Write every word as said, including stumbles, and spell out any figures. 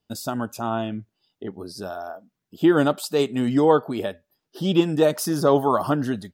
the summertime. It was uh, here in upstate New York. We had heat indexes over one hundred